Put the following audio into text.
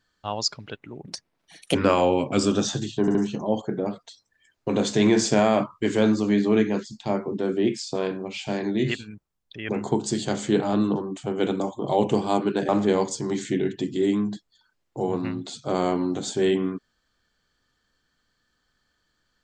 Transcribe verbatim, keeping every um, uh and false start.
Haus komplett lohnt. Genau, also das hätte ich nämlich auch gedacht. Und das Ding ist ja, wir werden sowieso den ganzen Tag unterwegs sein, wahrscheinlich. Eben, Man eben. guckt sich ja viel an und wenn wir dann auch ein Auto haben, in der fahren wir auch ziemlich viel durch die Gegend. Mhm. Und ähm, deswegen